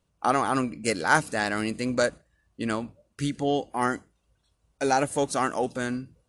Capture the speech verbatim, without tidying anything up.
I don't I don't get laughed at or anything, but you know, people aren't, a lot of folks aren't open